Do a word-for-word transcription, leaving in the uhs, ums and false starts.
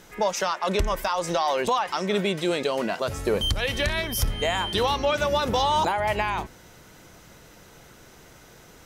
Ball shot. I'll give him a thousand dollars. But I'm gonna be doing donut. Let's do it. Ready, James? Yeah. Do you want more than one ball? Not right now.